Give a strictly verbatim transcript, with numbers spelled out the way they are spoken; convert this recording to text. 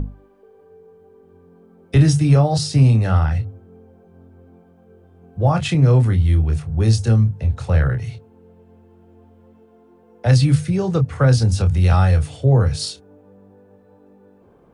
It is the all-seeing eye, watching over you with wisdom and clarity. As you feel the presence of the Eye of Horus,